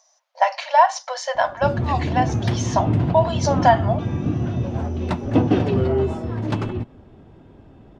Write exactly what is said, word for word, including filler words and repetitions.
La culasse possède un bloc de culasse glissant horizontalement